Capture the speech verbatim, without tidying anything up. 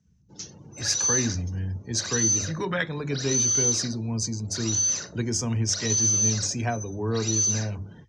It's crazy, man. It's crazy. If you go back and look at Dave Chappelle season one, season two, look at some of his sketches, and then see how the world is now.